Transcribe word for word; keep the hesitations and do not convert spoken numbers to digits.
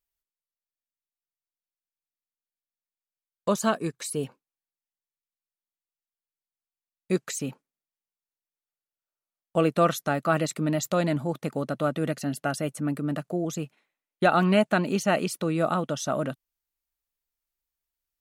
Osa yksi. Yksi. Oli torstai kahdeskymmenestoinen huhtikuuta tuhatyhdeksänsataaseitsemänkymmentäkuusi ja Agnetan isä istui jo autossa odottamassa.